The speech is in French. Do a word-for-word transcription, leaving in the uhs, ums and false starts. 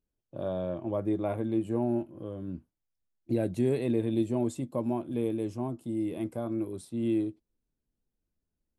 euh, on va dire, la religion, euh, il y a Dieu et les religions aussi, comment les, les gens qui incarnent aussi